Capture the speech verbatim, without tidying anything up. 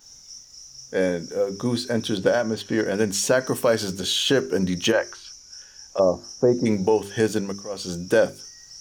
And uh, Goose enters the atmosphere and then sacrifices the ship and dejects, uh, faking both his and Macross's death.